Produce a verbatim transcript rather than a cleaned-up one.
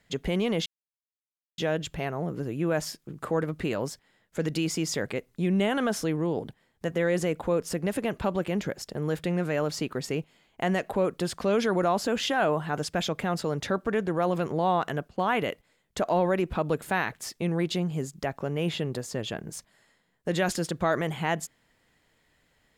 opinion issued by the judge panel of the U S Court of Appeals for the D C Circuit unanimously ruled that there is a, quote, significant public interest in lifting the veil of secrecy, and that, quote, disclosure would also show how the special counsel interpreted the relevant law and applied it to already public facts in reaching his declination decisions. The Justice Department had